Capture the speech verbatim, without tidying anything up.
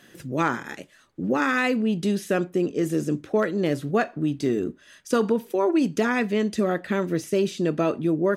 Why? Why we do something is as important as what we do. So before we dive into our conversation about your work